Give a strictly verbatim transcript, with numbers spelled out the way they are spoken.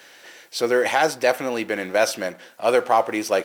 So there has definitely been investment. Other properties like